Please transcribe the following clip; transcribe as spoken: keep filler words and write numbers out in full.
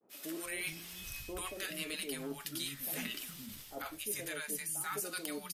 पूरे total MLA के vote की वैल्यू। अब इसी तरह से सांसदों के वोट